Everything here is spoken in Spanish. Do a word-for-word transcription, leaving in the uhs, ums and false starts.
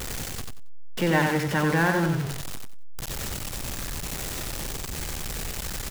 que la restauraron.